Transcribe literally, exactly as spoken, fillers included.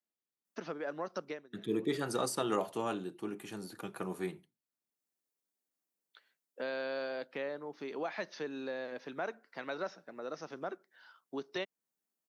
فبيبقى المرتب جامد انتوا اللوكيشنز اصلا اللي رحتوها التو لوكيشنز كانوا فين؟ آه كانوا في واحد في في المرج، كان مدرسه كان مدرسه في المرج، والتاني